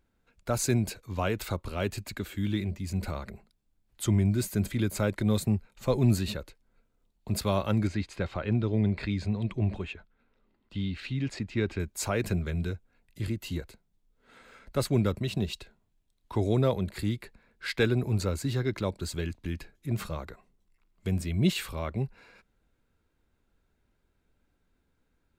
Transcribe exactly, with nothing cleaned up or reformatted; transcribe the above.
Das sind weit verbreitete Gefühle in diesen Tagen. Zumindest sind viele Zeitgenossen verunsichert. Und zwar angesichts der Veränderungen, Krisen und Umbrüche. Die viel zitierte Zeitenwende irritiert. Das wundert mich nicht. Corona und Krieg stellen unser sicher geglaubtes Weltbild in Frage. Wenn Sie mich fragen,